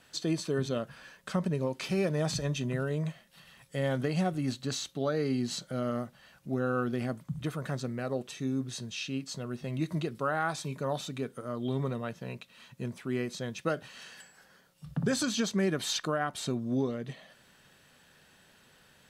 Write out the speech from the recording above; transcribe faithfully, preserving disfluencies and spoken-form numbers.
States there's a company called K and S Engineering, and they have these displays uh, where they have different kinds of metal tubes and sheets and everything. You can get brass, and you can also get uh, aluminum, I think, in three eighths inch. But this is just made of scraps of wood.